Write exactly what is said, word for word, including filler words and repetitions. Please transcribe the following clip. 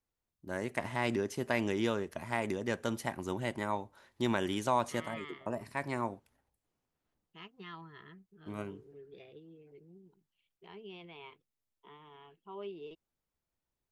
Đấy, cả hai đứa chia tay người yêu thì cả hai đứa đều tâm trạng giống hệt nhau, nhưng mà lý do chia tay thì nó À, lại khác nhau. khác nhau hả? Ừ, Vâng. vậy nói nghe nè. À, thôi vậy